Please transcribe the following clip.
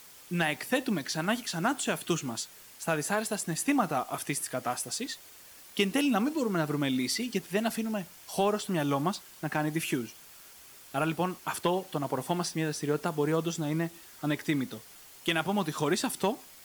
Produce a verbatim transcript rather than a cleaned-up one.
να εκθέτουμε ξανά και ξανά τους εαυτούς μας στα δυσάρεστα συναισθήματα αυτής της κατάστασης και εν τέλει να μην μπορούμε να βρούμε λύση γιατί δεν αφήνουμε χώρο στο μυαλό μας να κάνει diffuse. Άρα λοιπόν αυτό το να απορροφόμαστε μια δραστηριότητα μπορεί όντως να είναι ανεκτήμητο. Και να πούμε ότι χωρίς αυτό